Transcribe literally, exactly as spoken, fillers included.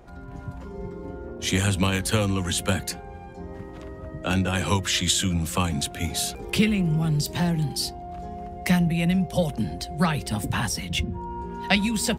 She has my eternal respect. And I hope she soon finds peace. Killing one's parents can be an important rite of passage. A usurpation